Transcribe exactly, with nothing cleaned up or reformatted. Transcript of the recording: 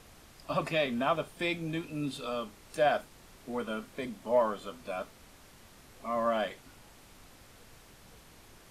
Okay, now the Fig Newtons of death, or the Fig Bars of death. Alright.